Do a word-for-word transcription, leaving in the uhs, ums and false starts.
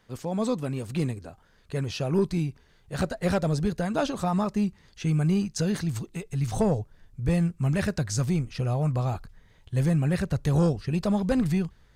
הרפורמה הזאת ואני אפגין נגדה. כן, ושאלו אותי, איך אתה, איך אתה מסביר את העמדה שלך? אמרתי שאם אני צריך לבחור בין ממלכת הכזבים של אהרון ברק לבין ממלכת הטרור של איתמר בן גביר,